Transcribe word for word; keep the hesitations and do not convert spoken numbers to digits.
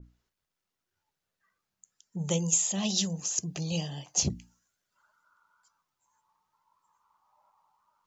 Да не союз, блядь.